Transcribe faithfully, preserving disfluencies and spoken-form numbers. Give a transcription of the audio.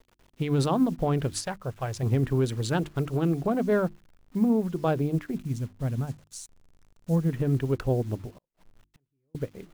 He was on the point of sacrificing him to his resentment when Guinevere, moved by the entreaties of Brindisi, ordered him to withhold the blow. He obeyed.